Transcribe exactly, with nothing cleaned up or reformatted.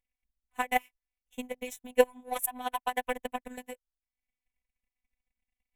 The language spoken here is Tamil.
அட, இந்த டிஷ் மிகவும் மோசமாக பதப்படுத்தப்பட்டுள்ளது.